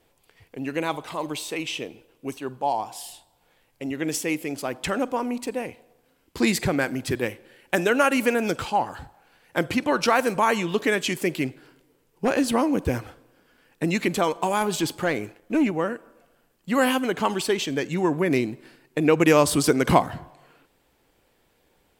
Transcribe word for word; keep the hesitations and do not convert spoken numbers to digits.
and you're going to have a conversation with your boss, and you're going to say things like, turn up on me today. Please come at me today. And they're not even in the car. And people are driving by you looking at you thinking, what is wrong with them? And you can tell them, oh, I was just praying. No, you weren't. You were having a conversation that you were winning and nobody else was in the car.